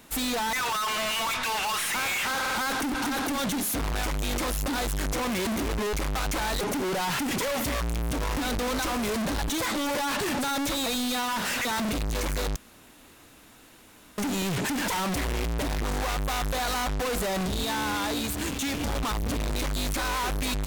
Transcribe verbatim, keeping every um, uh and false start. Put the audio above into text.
Eu amo muito você. A, a, a condição é o que nos faz comigo de batalha pura. Eu vou andando na humildade pura, na minha caminhada. Amor, tua favela, pois é minha raiz. Tipo uma flor que sabe